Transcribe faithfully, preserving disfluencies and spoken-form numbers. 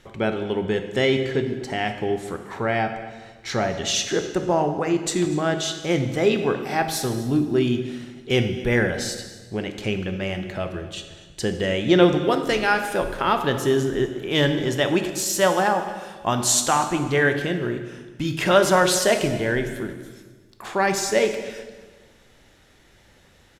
Talked about it a little bit. They couldn't tackle for crap, tried to strip the ball way too much, and they were absolutely embarrassed when it came to man coverage today. You know, the one thing I felt confidence is, in is that we could sell out on stopping Derrick Henry because our secondary, for Christ's sake,